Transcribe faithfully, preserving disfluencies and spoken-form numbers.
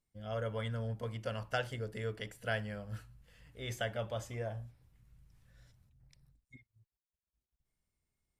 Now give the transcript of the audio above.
Ahora poniéndome un poquito nostálgico, te digo que extraño esa capacidad.